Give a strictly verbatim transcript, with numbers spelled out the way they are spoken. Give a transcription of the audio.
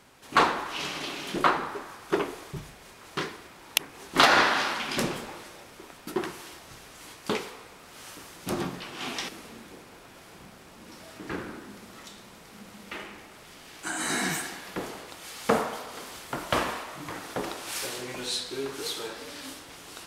Scoot this way.